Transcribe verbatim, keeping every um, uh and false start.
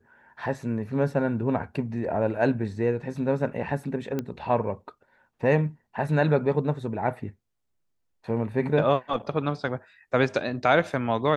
حاسس ان في مثلا دهون على الكبد على القلب زياده، تحس ان انت مثلا ايه، حاسس ان انت مش قادر تتحرك، فاهم، حاسس ان قلبك بياخد نفسه بالعافيه. فاهم الفكره؟ اه بتاخد نفسك بقى. طب است- انت عارف الموضوع